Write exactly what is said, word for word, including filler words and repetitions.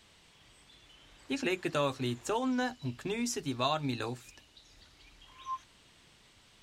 Ich liege hier ein bisschen in die Sonne und geniesse die warme Luft.